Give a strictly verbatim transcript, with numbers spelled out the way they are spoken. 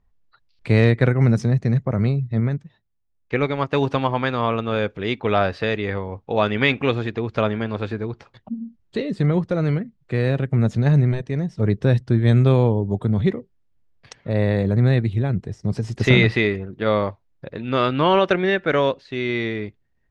¿Qué, qué recomendaciones tienes para mí en mente? ¿Qué es lo que más te gusta más o menos hablando de películas, de series o, o anime incluso si te gusta el anime, no sé si te gusta? Sí, sí me gusta el anime. ¿Qué recomendaciones de anime tienes? Ahorita estoy viendo Boku no Hero, eh, el anime de Vigilantes. No sé si te Sí, suena. sí, yo eh, no, no lo terminé, pero sí,